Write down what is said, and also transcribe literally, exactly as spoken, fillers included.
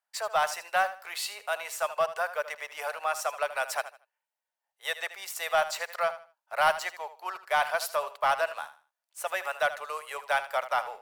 बासिन्दा कृषि अनि सम्बद्ध गतिविधिहरूमा संलग्न छन्। यद्यपि सेवा क्षेत्र राज्यको कुल गार्हस्थ उत्पादनमा सबैभन्दा ठूलो योगदानकर्ता हो।